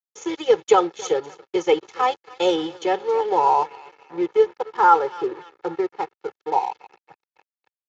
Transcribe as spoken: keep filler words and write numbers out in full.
City of Junction is a Type A general law municipality under Texas law.